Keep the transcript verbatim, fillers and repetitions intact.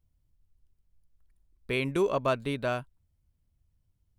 ਪੇਂਡੂ ਆਬਾਦੀ ਦਾ